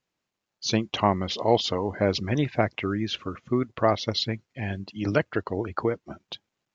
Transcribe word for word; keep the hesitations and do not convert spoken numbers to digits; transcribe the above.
Saint Thomas also has many factories for food processing and electrical equipment.